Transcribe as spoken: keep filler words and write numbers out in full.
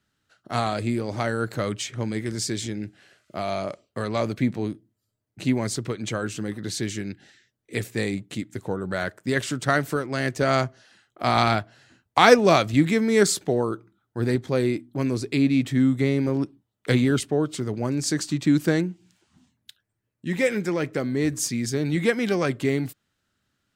Uh, he'll hire a coach. He'll make a decision uh, or allow the people he wants to put in charge to make a decision if they keep the quarterback. The extra time for Atlanta. Uh, I love, you give me a sport where they play one of those eighty-two game a, a year sports or the one sixty-two thing. You get into like the mid season. You get me to like game